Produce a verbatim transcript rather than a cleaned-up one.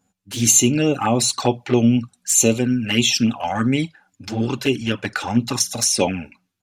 Die Singleauskopplung "Seven Nation Army" wurde ihr bekanntester Song.